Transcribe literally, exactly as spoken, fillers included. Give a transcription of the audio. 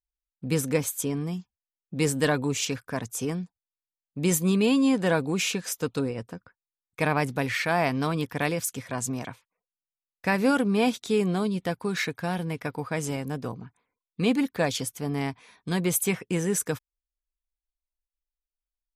без гостиной, без дорогущих картин, без не менее дорогущих статуэток. Кровать большая, но не королевских размеров. Ковер мягкий, но не такой шикарный, как у хозяина дома. Мебель качественная, но без тех изысков,